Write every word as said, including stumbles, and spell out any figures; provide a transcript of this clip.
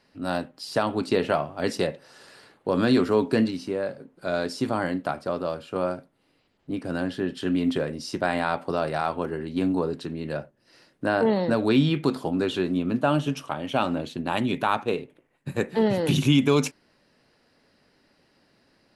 那相互介绍，而且我们有时候跟这些呃西方人打交道，说你可能是殖民者，你西班牙、葡萄牙或者是英国的殖民者，那那嗯唯一不同的是，你们当时船上呢是男女搭配，比嗯。例都